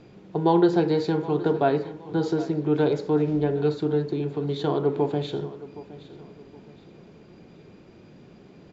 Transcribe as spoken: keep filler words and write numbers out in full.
Among the suggestions floated by nurses included exposing younger students to information on the profession